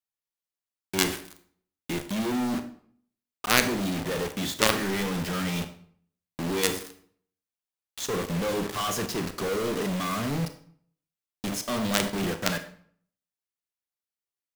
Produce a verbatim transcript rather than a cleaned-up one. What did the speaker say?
if, if you, I believe that if you start your healing journey with sort of no positive goal in mind, it's unlikely you're going to